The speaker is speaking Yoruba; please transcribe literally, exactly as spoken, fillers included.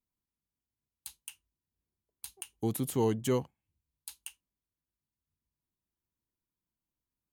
òtútù ọjọ́.